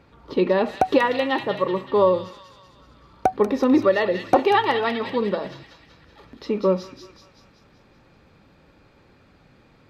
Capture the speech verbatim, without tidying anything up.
Chicas, que hablen hasta por los codos. Porque son bipolares. ¿Por qué van al baño juntas? Chicos.